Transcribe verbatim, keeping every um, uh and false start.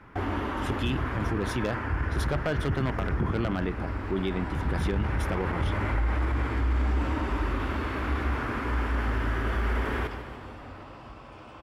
Suki, enfurecida, se escapa al sótano para recoger la maleta, cuya identificación está borrosa.